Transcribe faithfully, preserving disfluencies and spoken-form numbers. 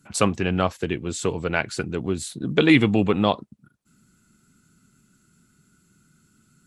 something enough that it was sort of an accent that was believable, but not